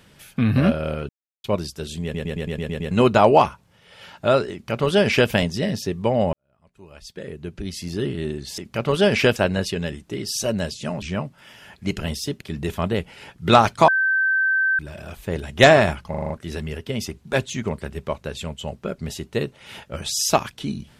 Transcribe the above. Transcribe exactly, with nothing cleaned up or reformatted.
mm-hmm. euh, l'histoire des États-Unis, Nodawa. Alors, quand on dit un chef indien, c'est bon, en tout respect, de préciser, c'est, quand on dit un chef, sa nationalité, sa nation, les principes qu'il défendait. Black Hawk a fait la guerre contre les Américains, il s'est battu contre la déportation de son peuple, mais c'était un Saki.